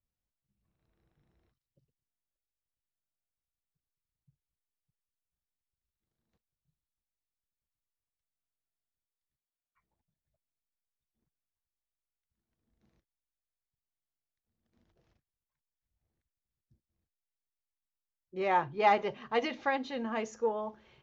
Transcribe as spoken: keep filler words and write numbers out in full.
Yeah, yeah, I did. I did French in high school,